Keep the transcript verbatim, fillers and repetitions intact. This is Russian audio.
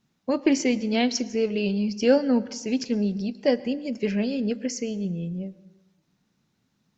Мы присоединяемся к заявлению, сделанному представителем Египта от имени Движения неприсоединения.